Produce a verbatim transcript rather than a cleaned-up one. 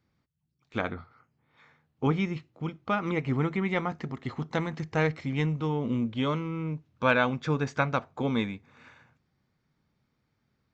claro. Oye, disculpa, mira, qué bueno que me llamaste porque justamente estaba escribiendo un guión para un show de stand-up comedy.